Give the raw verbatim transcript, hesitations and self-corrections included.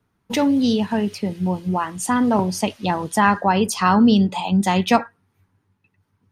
我鐘意去屯門環山路食油炸鬼炒麵艇仔粥